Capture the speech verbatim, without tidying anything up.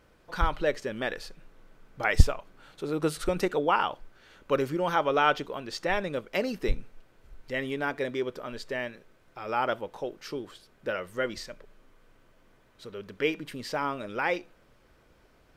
complex than medicine by itself. So it's going to take a while. But if you don't have a logical understanding of anything, then you're not going to be able to understand a lot of occult truths that are very simple. So the debate between sound and light,